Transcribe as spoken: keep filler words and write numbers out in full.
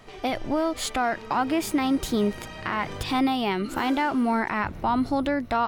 It will start August nineteenth at ten a.m. Find out more at bomb holder dot